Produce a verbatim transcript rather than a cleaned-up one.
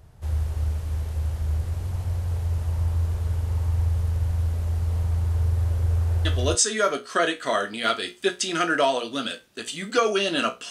Let's say you have a credit card and you have a fifteen hundred dollar limit. If you go in and apply